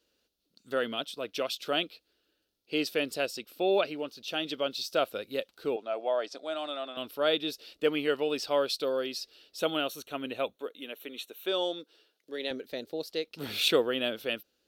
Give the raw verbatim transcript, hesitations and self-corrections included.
very much, like Josh Trank. Here's Fantastic Four. He wants to change a bunch of stuff. Like, yep, cool, no worries. It went on and on and on for ages. Then we hear of all these horror stories. Someone else is coming to help, you know, finish the film. Rename it Fan Four Stick. Sure, rename it Fan